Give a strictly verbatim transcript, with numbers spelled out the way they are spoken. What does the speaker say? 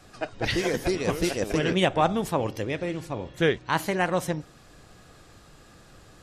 Sigue, sigue, sigue, sigue. Bueno, mira, pues hazme un favor, te voy a pedir un favor. Sí. Haz el arroz en